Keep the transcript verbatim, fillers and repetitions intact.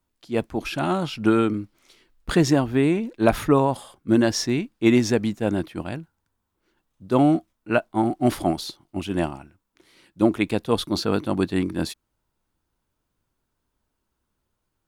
qui a pour charge de préserver la flore menacée et les habitats naturels dans la, en, en France en général. Donc les quatorze conservateurs botaniques nationaux